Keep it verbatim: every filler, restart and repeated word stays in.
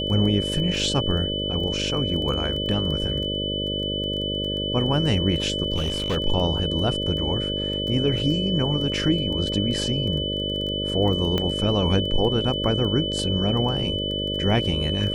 When we have finished supper, I will show you what I have done with him." But when they reached the place where Paul had left the dwarf, neither he nor the tree was to be seen, for the little fellow had pulled it up by the roots and run away, dragging it